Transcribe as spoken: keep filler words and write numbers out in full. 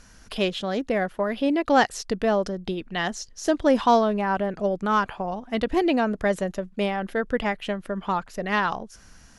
Occasionally, therefore, he neglects to build a deep nest, simply hollowing out an old knothole and depending on the presence of man for protection from hawks and owls.